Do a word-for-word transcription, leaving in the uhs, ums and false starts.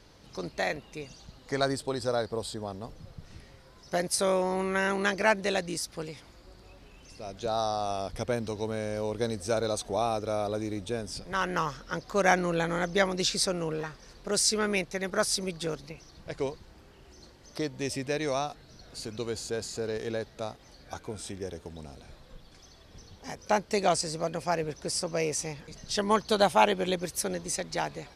Contenti. Che la Dispoli sarà il prossimo anno? Penso una, una grande la Dispoli. Sta già capendo come organizzare la squadra, la dirigenza? No, no, ancora nulla, non abbiamo deciso nulla. Prossimamente, nei prossimi giorni. Ecco, che desiderio ha se dovesse essere eletta a consigliere comunale? Eh, tante cose si possono fare per questo paese. C'è molto da fare per le persone disagiate.